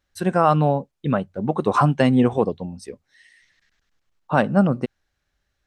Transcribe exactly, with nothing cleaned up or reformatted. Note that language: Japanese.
それが、あの、今言った僕と反対にいる方だと思うんですよ。はい。なので、